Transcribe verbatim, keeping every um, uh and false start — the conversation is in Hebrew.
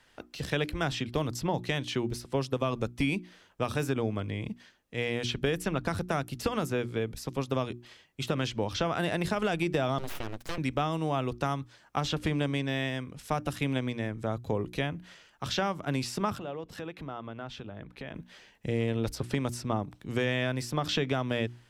כחלק מהשלטון עצמו, כן, שהוא בסופו של דבר דתי, ואחרי זה לאומני, שבעצם לקח את הקיצון הזה, ובסופו של דבר השתמש בו. עכשיו, אני, אני חייב להגיד הערה מסוימת, כן, דיברנו על אותם אשפים למיניהם, פתחים למיניהם, והכל, כן? עכשיו, אני אשמח להעלות חלק מהאמנה שלהם, כן? לצופים עצמם, ואני אשמח שגם